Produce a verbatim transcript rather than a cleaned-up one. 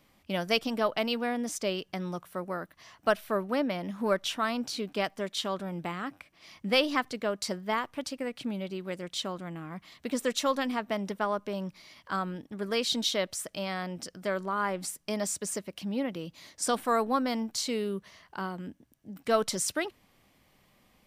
You know, they can go anywhere in the state and look for work. But for women who are trying to get their children back, they have to go to that particular community where their children are, because their children have been developing um, relationships and their lives in a specific community. So for a woman to um, go to Spring